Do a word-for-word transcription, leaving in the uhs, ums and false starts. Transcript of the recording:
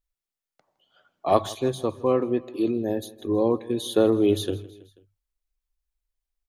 Oxley suffered with illness throughout his service.